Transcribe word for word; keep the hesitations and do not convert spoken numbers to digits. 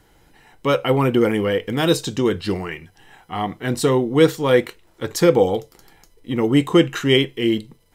but I want to do it anyway, and that is to do a join. Um, and so with like a Tibble, you know, we could create a